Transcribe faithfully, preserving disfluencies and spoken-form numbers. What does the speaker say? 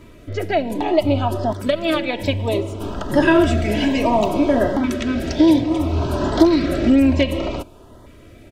Chicken. Let me have some. Let me have your takeaways. Girl, you can have it all here. Mm-hmm. Mm-hmm. Take